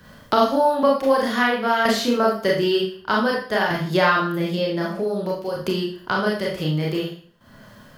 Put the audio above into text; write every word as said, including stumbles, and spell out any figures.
ꯑꯍꯣꯡꯕ ꯄꯣꯠ ꯍꯥꯏꯕ ꯑꯁꯤꯃꯛꯇꯗꯤ ꯑꯃꯇ ꯌꯥꯝꯅ ꯍꯦꯟꯅ ꯍꯣꯡꯕ ꯄꯣꯠꯇꯤ ꯑꯃꯇ ꯊꯦꯡꯅꯗꯦ꯫